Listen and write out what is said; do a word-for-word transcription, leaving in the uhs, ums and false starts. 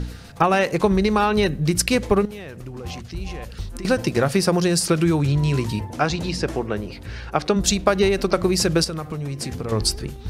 Ale jako minimálně vždycky je pro mě důležitý, že tyhle ty grafy samozřejmě sledují jiní lidi a řídí se podle nich. A v tom případě je to takový sebe se naplňující proroctví.